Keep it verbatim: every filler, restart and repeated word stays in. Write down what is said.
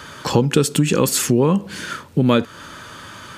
kommt das durchaus vor, um mal